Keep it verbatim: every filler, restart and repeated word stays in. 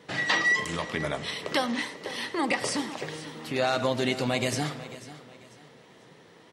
Je vous en prie, madame. Tom, mon garçon. Tu as abandonné ton magasin ?